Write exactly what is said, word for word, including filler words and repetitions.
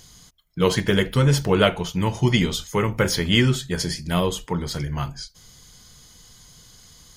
Los intelectuales polacos no judíos fueron perseguidos y asesinados por los alemanes.